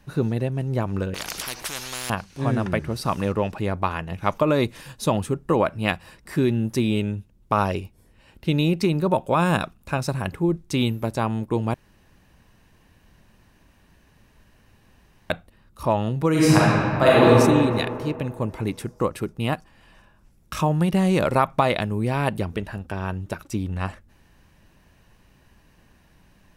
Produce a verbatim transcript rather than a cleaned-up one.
คือไม่ได้แม่นยำเลยคลาดเคลื่อนมากพอนำไปทดสอบในโรงพยาบาลนะครับก็เลยส่งชุดตรวจเนี่ยคืนจีนไปทีนี้จีนก็บอกว่าทางสถานทูตจีนประจำกรุงมัดของบริษัทไบโอซี่เนี่ยที่เป็นคนผลิตชุดตรวจชุดนี้เขาไม่ได้รับใบอนุญาตอย่างเป็นทางการจากจีนนะ